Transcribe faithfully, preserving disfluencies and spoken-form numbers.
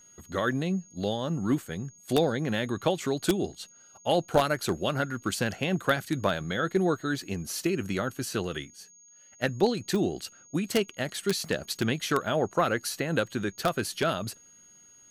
of gardening, lawn, roofing, flooring, and agricultural tools. All products are one hundred percent handcrafted by American workers in state-of-the-art facilities. At Bully Tools, we take extra steps to make sure our products stand up to the toughest jobs